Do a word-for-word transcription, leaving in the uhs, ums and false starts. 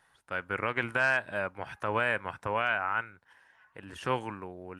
طيب الراجل ده آه، محتواه محتواه عن الشغل